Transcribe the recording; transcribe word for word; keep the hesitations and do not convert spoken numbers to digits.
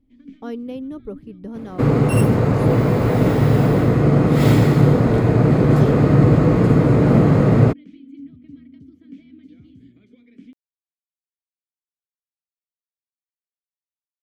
অন্যান্য প্ৰসিদ্ধ